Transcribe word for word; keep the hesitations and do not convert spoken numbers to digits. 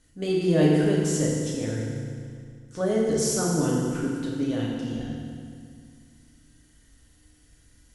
Maybe I could, said Thierry, glad that someone approved of the idea.